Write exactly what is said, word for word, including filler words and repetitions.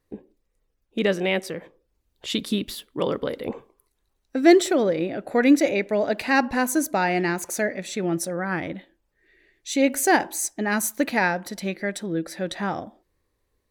He doesn't answer. She keeps rollerblading. Eventually, according to April, a cab passes by and asks her if she wants a ride. She accepts and asks the cab to take her to Luke's hotel.